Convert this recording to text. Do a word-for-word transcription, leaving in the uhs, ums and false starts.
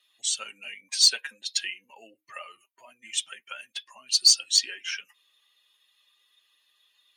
Also named Second Team All-Pro by Newspaper Enterprise Association.